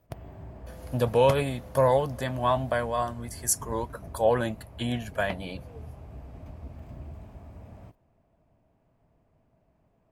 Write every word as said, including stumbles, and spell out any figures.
The boy brought them one by one with his crook, calling each by name.